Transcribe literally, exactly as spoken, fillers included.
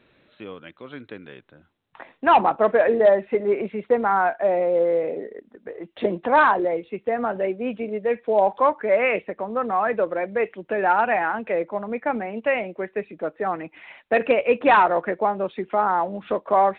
Cosa intendete? No, ma proprio il, il sistema eh, centrale, il sistema dei vigili del fuoco che secondo noi dovrebbe tutelare anche economicamente in queste situazioni, perché è chiaro che quando si fa un soccorso